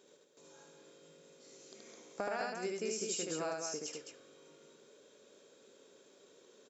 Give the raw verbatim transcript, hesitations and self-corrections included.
парад две тысячи двадцать